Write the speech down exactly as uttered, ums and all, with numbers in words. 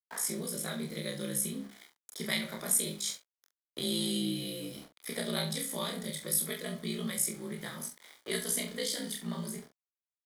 se usa, sabe, entregador assim, que vai no capacete. E fica do lado de fora, então, tipo, é super tranquilo, mais seguro e tal. Eu tô sempre deixando, tipo, uma música